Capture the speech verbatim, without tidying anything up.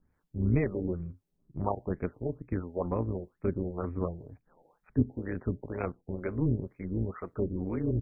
Мерлин. Марта косметики забавно ускорил название. В тысяча девятьсот тринадцатом году некий юноша Терри Уильямс